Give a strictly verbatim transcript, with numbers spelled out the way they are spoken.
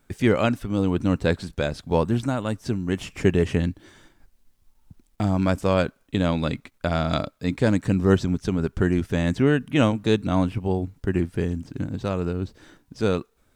if you're unfamiliar with North Texas basketball, there's not like some rich tradition. Um, I thought, you know, like, uh, and kind of conversing with some of the Purdue fans who are, you know, good, knowledgeable Purdue fans. You know, there's a lot of those. So